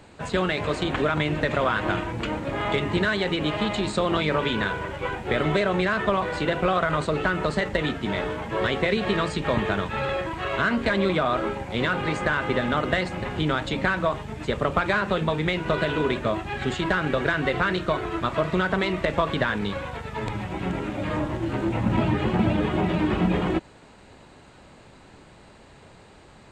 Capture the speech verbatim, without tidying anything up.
È così duramente provata. Centinaia di edifici sono in rovina. Per un vero miracolo si deplorano soltanto sette vittime, ma i feriti non si contano. Anche a New York e in altri stati del nord-est, fino a Chicago, si è propagato il movimento tellurico, suscitando grande panico, ma fortunatamente pochi danni.